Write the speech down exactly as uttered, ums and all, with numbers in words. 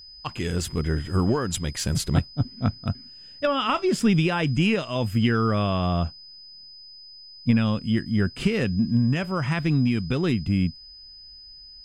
is, but her, her words make sense to me. You know, obviously, the idea of your, uh, you know, your your kid never having the ability